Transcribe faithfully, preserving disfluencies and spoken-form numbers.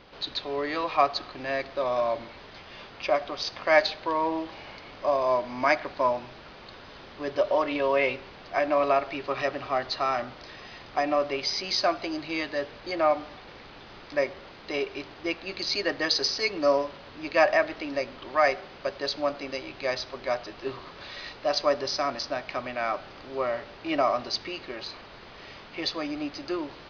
tutorial how to connect um, Traktor Scratch Pro uh, microphone with the Audio eight. I know a lot of people are having a hard time. I know they see something in here that, you know, like they, it, they you can see that there's a signal, you got everything like right, but there's one thing that you guys forgot to do. That's why the sound is not coming out where, you know, on the speakers. Here's what you need to do.